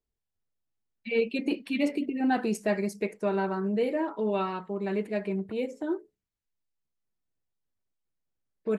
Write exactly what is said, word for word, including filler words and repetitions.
Eh, ¿qué te- ¿quieres que te dé una pista respecto a la bandera o a por la letra que empieza?